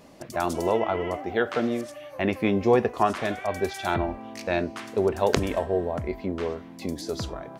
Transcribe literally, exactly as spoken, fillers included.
down below. I would love to hear from you. And if you enjoy the content of this channel, then it would help me a whole lot if you were to subscribe.